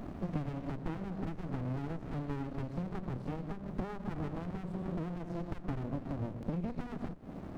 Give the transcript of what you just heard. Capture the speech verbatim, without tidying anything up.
y del total de empresas vendidas, el noventa y cinco por ciento tuvo por lo menos una cita para el B dos B. Invito a